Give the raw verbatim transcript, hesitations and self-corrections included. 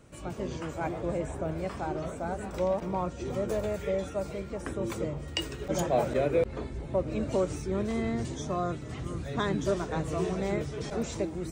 قسمت ژوغک کوهستانی فرانسه است با مارچوله داره به اضافه اینکه سسه. خب این پورسیون چهار پنجم غذامونه، گوشت گوسفند